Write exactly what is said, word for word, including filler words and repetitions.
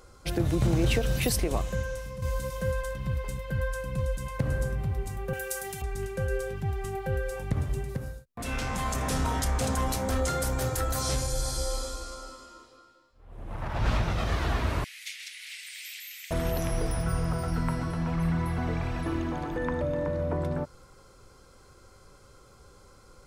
Каждый будний вечер счастливо.